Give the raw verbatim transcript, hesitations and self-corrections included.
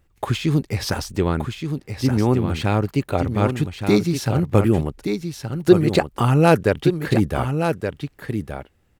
خوشی ہُند احساس دِوان زِ میون مشاورتی کارٕبار چُھ تیزی سان بڈیومُت تہٕ مےٚ چھِ اعلیٰ درجٕکۍ خریدار۔